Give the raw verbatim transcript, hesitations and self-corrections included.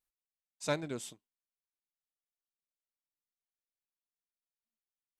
Sen ne diyorsun?